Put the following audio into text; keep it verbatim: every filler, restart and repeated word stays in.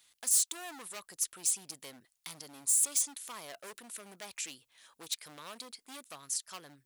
A storm of rockets preceded them, and an incessant fire opened from the battery, which commanded the advanced column.